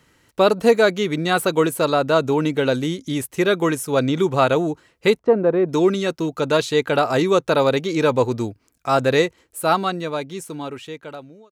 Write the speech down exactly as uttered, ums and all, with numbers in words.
ಸ್ಪರ್ಧೆಗಾಗಿ ವಿನ್ಯಾಸಗೊಳಿಸಲಾದ ದೋಣಿಗಳಲ್ಲಿ ಈ ಸ್ಥಿರಗೊಳಿಸುವ ನಿಲುಭಾರವು ಹೆಚ್ಚೆಂದರೆ ದೋಣಿಯ ತೂಕದ ಶೇಕಡ ಐವತ್ತರವರೆಗೆ ಇರಬಹುದು, ಆದರೆ ಸಾಮಾನ್ಯವಾಗಿ ಸುಮಾರು ಶೇಕಡ ಮೂವತ್ತು